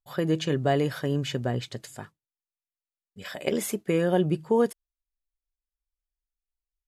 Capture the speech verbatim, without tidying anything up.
מיוחדת של בעלי חיים שבה השתתפה. מיכאל סיפר על ביקור